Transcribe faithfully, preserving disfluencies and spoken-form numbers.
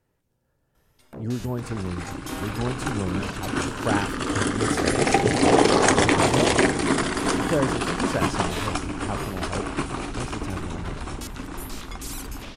You're going to learn. You're going to learn how to craft this. Because if you just ask someone, hey, how can I help? Most of the time,